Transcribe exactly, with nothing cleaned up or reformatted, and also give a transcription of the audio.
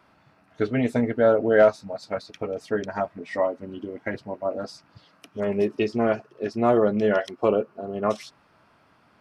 Because when you think about it, where else am I supposed to put a three and a half inch drive when you do a case mod like this? I mean, there's no, there's nowhere in there I can put it. I mean, I've